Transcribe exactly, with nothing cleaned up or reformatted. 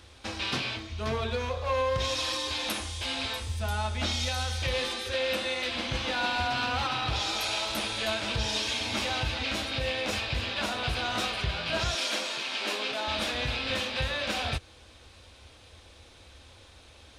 Dolor, sabías que sucedería, ya no dirías triste, nada hacia atrás, podrás entenderlas.